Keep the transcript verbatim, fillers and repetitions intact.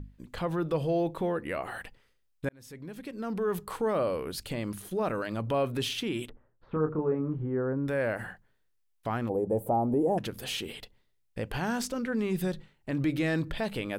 and covered the whole courtyard. Then a significant number of crows came fluttering above the sheet, circling here and there. Finally, they found the edge of the sheet. They passed underneath it and began pecking at